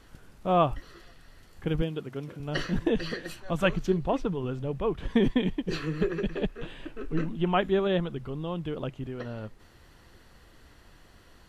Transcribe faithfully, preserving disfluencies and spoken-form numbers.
Oh, could have aimed at the gun, couldn't I? I was like, it's impossible, there's no boat. we, you might be able to aim at the gun though and do it like you do in a